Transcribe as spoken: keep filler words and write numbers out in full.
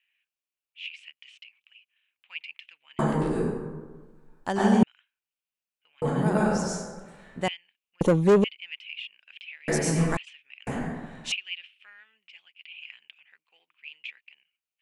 she said distinctly, pointing to the one in blue. Alima, the one in rose. Then, with a vivid imitation of Terry's impressive manner, she laid a firm, delicate hand on her gold-green jerkin.